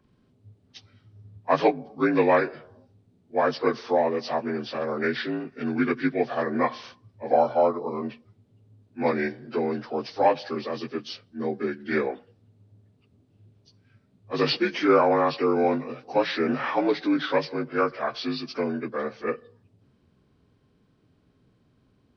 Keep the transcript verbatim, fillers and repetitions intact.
I've helped bring to light widespread fraud that's happening inside our nation, and we the people have had enough of our hard-earned money going towards fraudsters as if it's no big deal. As I speak here, I want to ask everyone a question. How much do we trust when we pay our taxes it's going to benefit